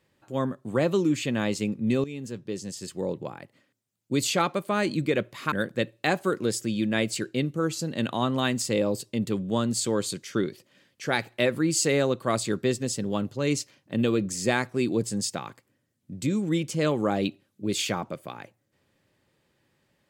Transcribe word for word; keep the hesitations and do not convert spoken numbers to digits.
revolutionizing millions of businesses worldwide. With Shopify, you get a partner that effortlessly unites your in-person and online sales into one source of truth. Track every sale across your business in one place and know exactly what's in stock. Do retail right with Shopify.